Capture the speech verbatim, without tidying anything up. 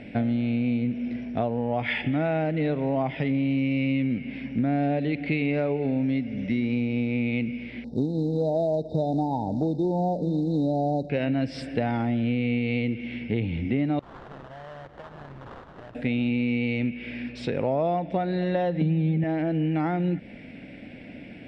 آمين. الرحمن الرحيم مالك يوم الدين إياك نعبد وإياك نستعين اهدنا الصراط المستقيم صراط الذين أنعمت